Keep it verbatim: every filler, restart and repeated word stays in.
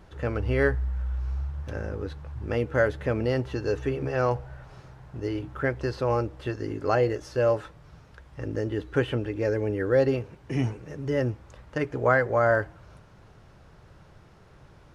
coming here. Uh, was main power is coming into the female. The crimp this on to the light itself, and then just push them together when you're ready. And then take the white wire,